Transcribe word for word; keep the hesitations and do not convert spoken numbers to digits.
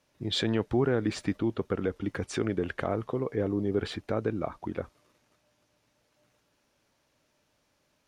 Insegnò pure all'Istituto per le applicazioni del calcolo e all'Università dell'Aquila.